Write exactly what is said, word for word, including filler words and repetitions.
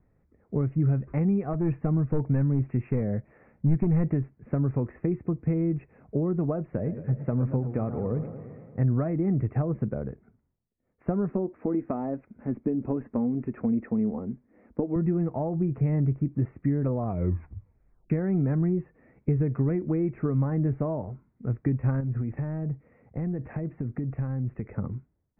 or if you have any other Summerfolk memories to share, you can head to Summerfolk's Facebook page or the website at summerfolk dot org and write in to tell us about it. Summerfolk forty-five has been postponed to twenty twenty-one, but we're doing all we can to keep the spirit alive. Sharing memories is a great way to remind us all of good times we've had and the types of good times to come.